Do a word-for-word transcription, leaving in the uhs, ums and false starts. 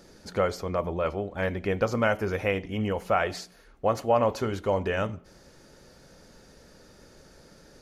It goes to another level. And again, doesn't matter if there's a hand in your face. Once one or two has gone down,